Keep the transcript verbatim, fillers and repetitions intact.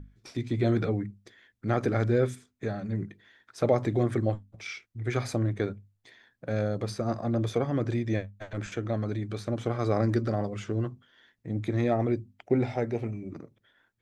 تكتيكي جامد قوي من ناحيه الاهداف يعني. سبعة اجوان في الماتش، مفيش احسن من كده. آه بس انا أنا بصراحه مدريد يعني، أنا بشجع مدريد، بس انا بصراحه زعلان جدا على برشلونه. يمكن هي عملت كل حاجه في